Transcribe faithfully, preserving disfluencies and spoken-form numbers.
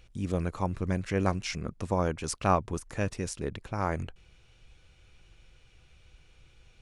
Even a complimentary luncheon at the Voyagers' Club was courteously declined.